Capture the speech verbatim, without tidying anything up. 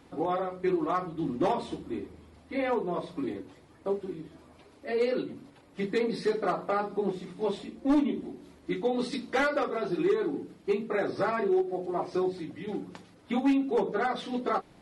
Agora, pelo lado do nosso cliente. Quem é o nosso cliente? É o turista. É ele que tem de ser tratado como se fosse único e como se cada brasileiro, empresário ou população civil, que o encontrasse o tratasse